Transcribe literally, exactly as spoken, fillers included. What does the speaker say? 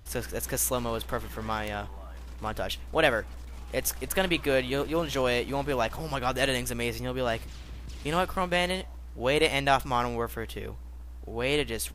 So that's because slow-mo is perfect for my uh, montage. Whatever. It's it's gonna be good. You'll you'll enjoy it. You won't be like, oh my god, the editing's amazing. You'll be like, you know what, Chrome Bandit? Way to end off Modern Warfare two. Way to just